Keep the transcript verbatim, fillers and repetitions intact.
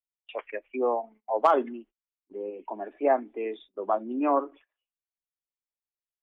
Asociación O Balmi de Comerciantes do Val Miñor,